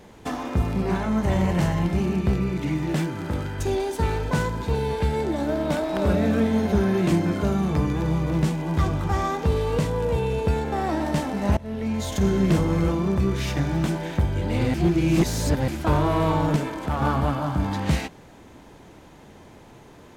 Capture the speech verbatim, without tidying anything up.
Now that I need you, tears on my pillow. Wherever you go, I cry me a river that leads to your ocean. In every piece of it fall apart.